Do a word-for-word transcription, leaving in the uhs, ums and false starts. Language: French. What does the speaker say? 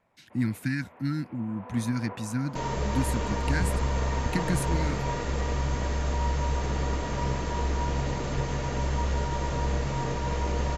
et en faire un ou plusieurs épisodes de ce podcast, quel que soit